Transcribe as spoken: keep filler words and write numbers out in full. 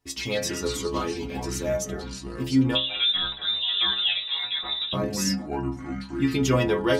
chances of surviving a disaster. If you know, you can join the